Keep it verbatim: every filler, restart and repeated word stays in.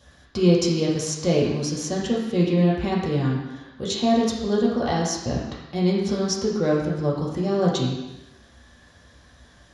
deity of a state was a central figure in a pantheon which had its political aspect and influenced the growth of local theology.